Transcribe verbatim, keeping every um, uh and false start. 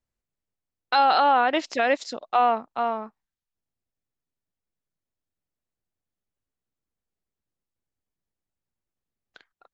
اه اه، عرفته عرفته، اه اه.